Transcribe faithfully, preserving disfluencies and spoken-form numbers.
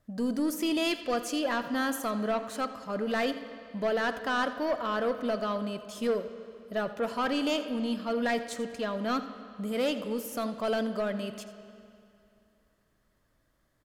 दुदुसीले पछि आफ्ना संरक्षकहरूलाई बलात्कारको आरोप लगाउने थियो र प्रहरीले उनीहरूलाई छुट्याउन धेरै घुस सङ्कलन गर्ने थियो।